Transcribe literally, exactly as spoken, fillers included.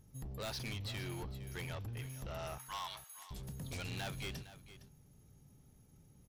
It'll ask me to bring up a uh, ROM. So I'm gonna navigate.